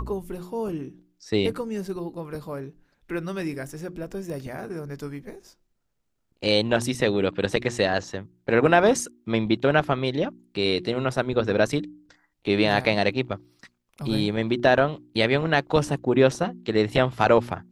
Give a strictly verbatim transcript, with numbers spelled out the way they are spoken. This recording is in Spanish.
con frejol. Sí. He comido ese coco con frejol. Pero no me digas, ¿ese plato es de allá, de donde tú vives? Eh, no estoy seguro, pero sé que se hace. Pero alguna vez me invitó una familia que tenía unos amigos de Brasil que vivían acá en Ya, Arequipa. ok. Y me invitaron y había una cosa curiosa que le decían farofa.